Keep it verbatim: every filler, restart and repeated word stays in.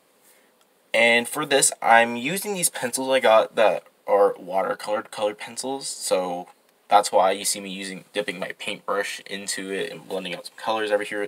And for this, I'm using these pencils I got that are watercolored colored pencils, so that's why you see me using dipping my paintbrush into it and blending out some colors over here.